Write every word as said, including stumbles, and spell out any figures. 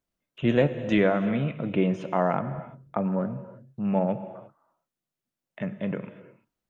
He led the army against Aram, Ammon, Moab, and Edom.